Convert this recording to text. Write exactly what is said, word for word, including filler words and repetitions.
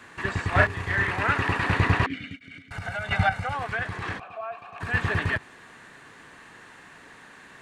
Just slide the gear you want. And then when you let go of it, apply tension again.